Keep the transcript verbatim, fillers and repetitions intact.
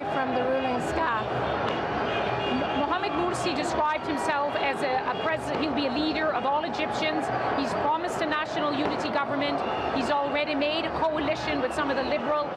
From the ruling scarf. Mohamed Morsi described himself as a, a president. He'll be a leader of all Egyptians. He's promised a national unity government. He's already made a coalition with some of the liberal